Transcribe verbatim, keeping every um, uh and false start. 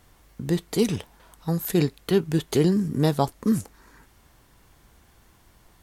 Buttil. Han fylte buttillen med vatten.